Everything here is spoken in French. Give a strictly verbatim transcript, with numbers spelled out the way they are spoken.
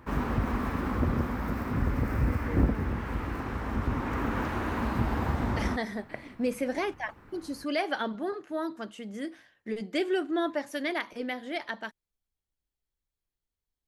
Mais c'est vrai, t'as raison, tu soulèves un bon point quand tu dis le développement personnel a émergé à partir